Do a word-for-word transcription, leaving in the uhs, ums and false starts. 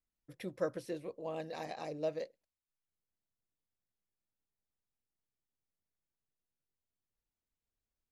two purposes with one. I, I love it.